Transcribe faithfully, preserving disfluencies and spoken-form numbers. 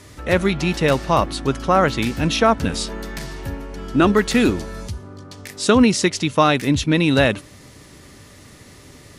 Every detail pops with clarity and sharpness. Number two. Sony sixty-five inch Mini L E D